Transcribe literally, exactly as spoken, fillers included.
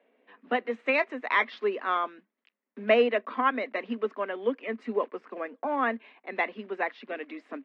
But DeSantis actually um, made a comment that he was going to look into what was going on and that he was actually going to do some